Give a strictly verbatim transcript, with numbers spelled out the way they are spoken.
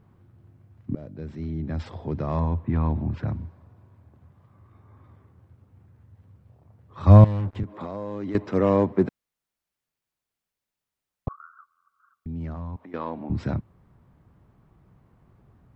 بعد از این از خدا بیاموزم. خاک پای تو را به دنیا بیاموزم.